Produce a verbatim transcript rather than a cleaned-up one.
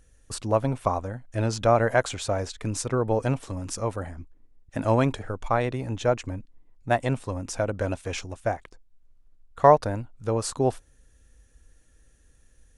Most loving father, and his daughter exercised considerable influence over him, and owing to her piety and judgment, that influence had a beneficial effect. Carleton, though a school